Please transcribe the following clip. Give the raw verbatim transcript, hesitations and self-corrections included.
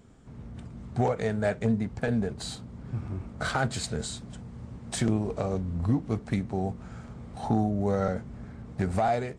brought in that independence mm-hmm. consciousness to a group of people who were divided